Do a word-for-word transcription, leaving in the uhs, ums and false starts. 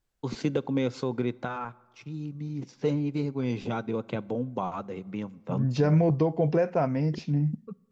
O Cida começou a gritar, time sem vergonha, já deu aqui a bombada, arrebentando Já tudo. mudou completamente, né?